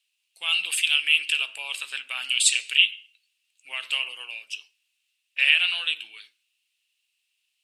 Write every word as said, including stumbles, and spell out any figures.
Quando finalmente la porta del bagno si aprì, guardò l'orologio. Erano le due.